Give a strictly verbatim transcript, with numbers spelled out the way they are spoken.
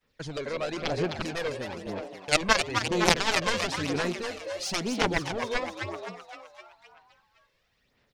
del Real Madrid para ser primeros de grupo. El martes, Villarreal Manchester United, Sevilla Wolfsburgo.